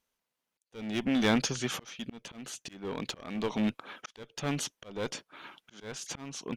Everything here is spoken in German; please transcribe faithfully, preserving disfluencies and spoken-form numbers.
Daneben lernte sie verschiedene Tanzstile, unter anderem Stepptanz, Ballett, Jazztanz und